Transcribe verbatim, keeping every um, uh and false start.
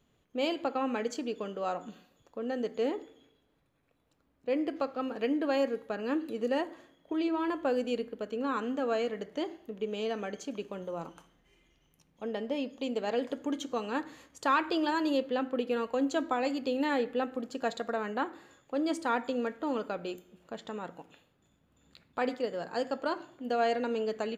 மேல் பக்கமாக மடித்து இப்படி கொண்டு வரோம். கொண்டு வந்துட்டு ரெண்டு பக்கம் ரெண்டு வயர் இருக்குது பாருங்கள், இதில் குழிவான பகுதி இருக்குது பார்த்திங்களா, அந்த வயர் எடுத்து இப்படி மேலே மடித்து இப்படி கொண்டு வரோம். கொண்டு வந்து இப்படி இந்த விரல்ட்டு பிடிச்சிக்கோங்க. ஸ்டார்டிங்கில் தான் நீங்கள் இப்படிலாம் பிடிக்கணும். கொஞ்சம் பழகிட்டிங்கன்னா இப்படிலாம் பிடிச்சி கஷ்டப்பட வேண்டாம். கொஞ்சம் ஸ்டார்டிங் மட்டும் உங்களுக்கு அப்படி கஷ்டமாக இருக்கும் படிக்கிறது வர. அதுக்கப்புறம் இந்த வயரை நம்ம இங்கே தள்ளி